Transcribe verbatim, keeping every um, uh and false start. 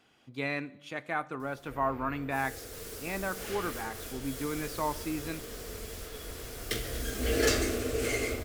Again, check out the rest of our running backs and our quarterbacks. We'll be doing this all season.